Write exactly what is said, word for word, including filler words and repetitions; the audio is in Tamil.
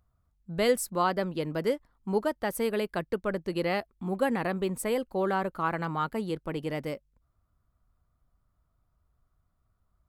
பெல்ஸ் வாதம் என்பது முகத் தசைகளைக் கட்டுப்படுத்துகிற முக நரம்பின் செயல்கோளாறு காரணமாக ஏற்படுகிறது.